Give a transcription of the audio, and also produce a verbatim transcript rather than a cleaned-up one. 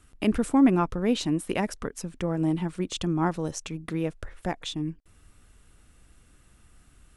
In performing operations, the experts of Dorlin have reached a marvelous degree of perfection.